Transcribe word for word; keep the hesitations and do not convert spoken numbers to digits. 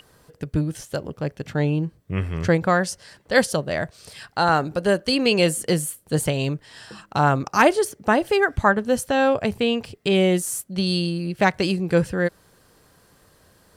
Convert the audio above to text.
The booths that look like the train, mm-hmm. train cars, they're still there. Um, but the theming is is the same. Um, I just, my favorite part of this though, I think, is the fact that you can go through